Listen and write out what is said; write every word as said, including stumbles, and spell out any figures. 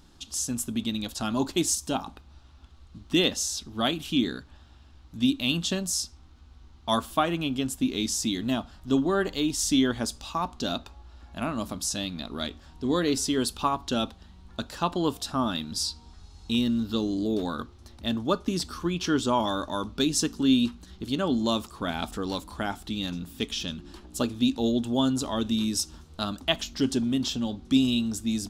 since the beginning of time. Okay, stop. This right here, the ancients are fighting against the Aesir. Now, the word Aesir has popped up, and I don't know if I'm saying that right. The word Aesir has popped up a couple of times in the lore. And what these creatures are, are basically, if you know Lovecraft or Lovecraftian fiction, it's like the old ones are these um, extra-dimensional beings, these